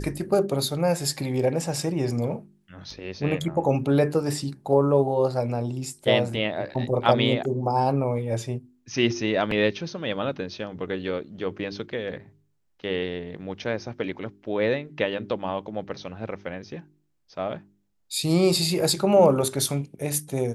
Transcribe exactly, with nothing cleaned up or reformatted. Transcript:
¿Qué tipo de personas escribirán esas series, no? No sé, Un sí, equipo no. completo de psicólogos, Que analistas, de enti- a mí, comportamiento humano y así. sí, sí, a mí de hecho eso me llama la atención, porque yo, yo pienso que, que muchas de esas películas pueden que hayan tomado como personas de referencia, ¿sabes? Sí, sí, sí, así como Y los que son este